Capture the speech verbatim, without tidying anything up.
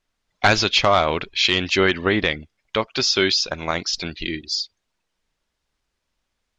As a child, she enjoyed reading Doctor Seuss and Langston Hughes.